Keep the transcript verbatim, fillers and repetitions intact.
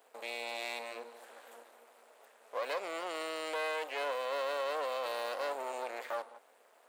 ولما جاءهم الحق